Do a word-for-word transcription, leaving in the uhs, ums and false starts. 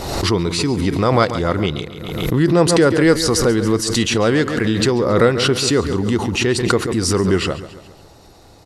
вооруженных сил Вьетнама и Армении. Вьетнамский отряд в составе двадцати человек прилетел раньше всех других участников из-за рубежа.